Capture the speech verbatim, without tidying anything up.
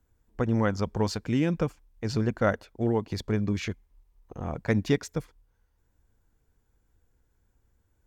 понимать запросы клиентов, извлекать уроки из предыдущих а, контекстов,